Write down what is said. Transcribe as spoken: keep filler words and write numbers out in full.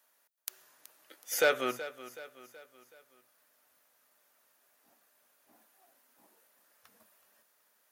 Seven. Seven. Seven. Seven. Seven.